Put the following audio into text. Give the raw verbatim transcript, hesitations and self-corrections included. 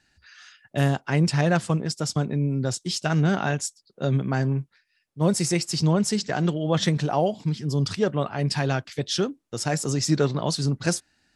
Äh, ein Teil davon ist, dass man in das Ich dann, ne, als äh, mit meinem neunzig, sechzig, neunzig, der andere Oberschenkel auch, mich in so einen Triathlon-Einteiler quetsche. Das heißt also, ich sehe da drin aus wie so eine Press